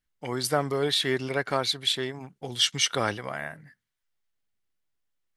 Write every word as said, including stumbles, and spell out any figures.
O yüzden böyle şehirlere karşı bir şeyim oluşmuş galiba yani.